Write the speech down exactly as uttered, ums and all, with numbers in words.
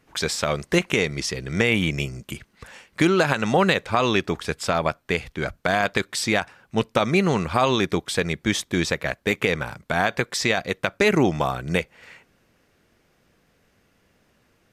on tekemisen meininki. Kyllähän monet hallitukset saavat tehtyä päätöksiä, mutta minun hallitukseni pystyy sekä tekemään päätöksiä että perumaan ne.